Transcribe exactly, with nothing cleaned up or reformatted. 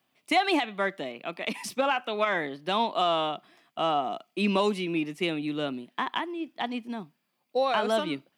Tell me happy birthday, okay? Spell out the words. Don't uh uh emoji me to tell me you love me. I, I need I need to know. Or I love some, you.